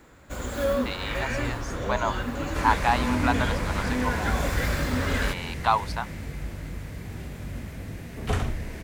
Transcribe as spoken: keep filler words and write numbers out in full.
Sí, así es. Bueno, acá hay un plato que se conoce como eh, causa.